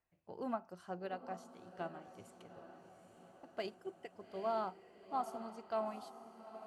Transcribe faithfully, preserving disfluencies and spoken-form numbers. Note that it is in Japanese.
こう、うまくはぐらかしていかないですけど。やっぱ行くってことは、まあ、その時間をいし